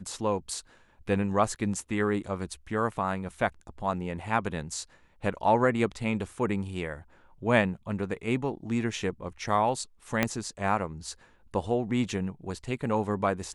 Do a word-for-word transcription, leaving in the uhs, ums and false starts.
slopes, then Ruskin's theory of its purifying effect upon the inhabitants had already obtained a footing here, when, under the able leadership of Charles Francis Adams, the whole region was taken over by the